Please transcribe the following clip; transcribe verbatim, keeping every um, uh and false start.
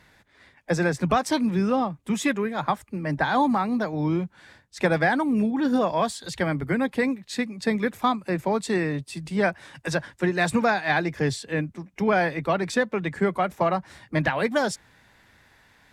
Altså lad os nu bare tage den videre. Du siger, du ikke har haft den, men der er jo mange derude. Skal der være nogle muligheder også? Skal man begynde at tænke, tænke, tænke lidt frem i forhold til, til de her... Altså, fordi lad os nu være ærlig, Chris. Du, du er et godt eksempel, det kører godt for dig, men der har jo ikke været...